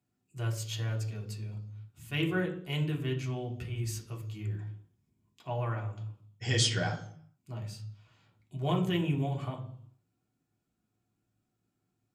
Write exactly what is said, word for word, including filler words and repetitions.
That's Chad's go-to. Favorite individual piece of gear, all around. His strap. Nice. One thing you won't hump.